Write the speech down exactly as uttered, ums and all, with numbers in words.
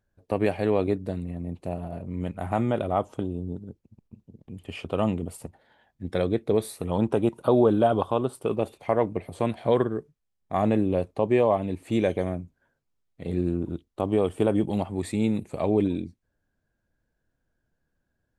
الطابية حلوة جدا يعني. انت من اهم الالعاب في ال... في الشطرنج. بس انت لو جيت تبص، لو انت جيت اول لعبة خالص تقدر تتحرك بالحصان حر عن الطابية وعن الفيلة كمان. الطابية والفيلة بيبقوا محبوسين في اول.